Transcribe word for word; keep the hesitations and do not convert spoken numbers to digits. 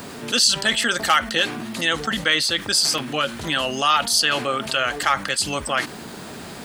This is a picture of the cockpit, you know, pretty basic. This is what, you know, a lot of sailboat uh, cockpits look like.